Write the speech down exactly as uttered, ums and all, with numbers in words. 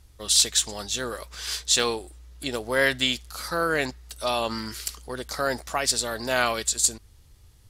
six one zero. So you know where the current um, where the current prices are now, it's it's in